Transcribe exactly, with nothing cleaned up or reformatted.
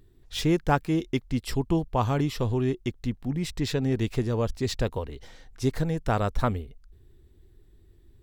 সে তাকে একটি ছোট পাহাড়ি শহরে একটি পুলিশ স্টেশনে রেখে যাওয়ার চেষ্টা করে, যেখানে তারা থামে।